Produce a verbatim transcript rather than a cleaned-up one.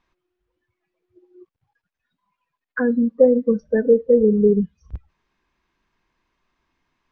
Habita en Costa Rica y Honduras.